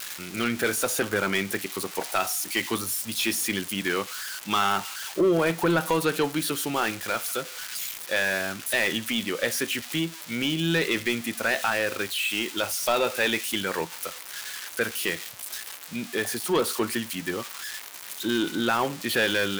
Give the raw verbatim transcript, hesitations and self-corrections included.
non interessasse veramente che cosa portassi, che cosa dicessi nel video, ma oh, è quella cosa che ho visto su Minecraft, eh, è il video S C P mille ventitré A R C, la spada telekill rotta. Perché eh, se tu ascolti il video, cioè,